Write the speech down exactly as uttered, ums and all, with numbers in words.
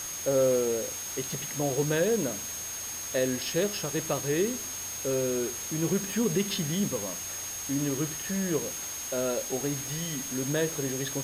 euh, est typiquement romaine. Elle cherche à réparer euh, une rupture d'équilibre, une rupture, euh, aurait dit le maître des jurisconsultes,